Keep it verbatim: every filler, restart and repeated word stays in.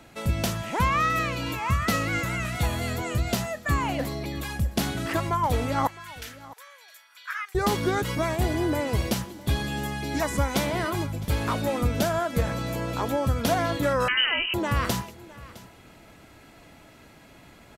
Hey, hey, baby. Come on, y'all. I'm your good thing, man. Yes, I am. I wanna love you. I wanna love you right now.